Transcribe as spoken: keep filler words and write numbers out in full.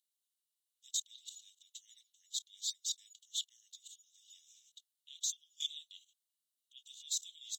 It's been said the dragon brings blessings and prosperity for the year ahead. Absolutely, Andy. But the festivities